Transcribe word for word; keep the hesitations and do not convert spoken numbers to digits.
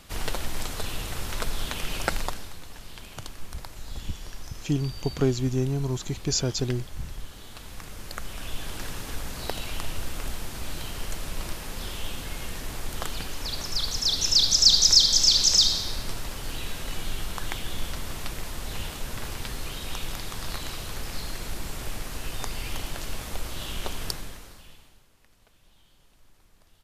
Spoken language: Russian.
Фильм по произведениям русских писателей.